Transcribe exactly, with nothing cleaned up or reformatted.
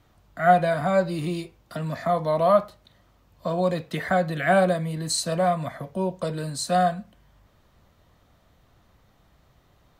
على هذه المحاضرات، وهو الاتحاد العالمي للسلام وحقوق الإنسان